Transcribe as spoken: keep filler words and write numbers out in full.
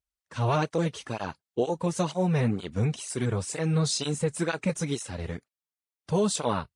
川跡駅から大土佐方面に分岐する路線の新設が決議される。当初は